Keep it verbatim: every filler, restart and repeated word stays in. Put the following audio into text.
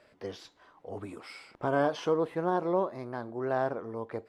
Es obvious. Para solucionarlo en Angular lo que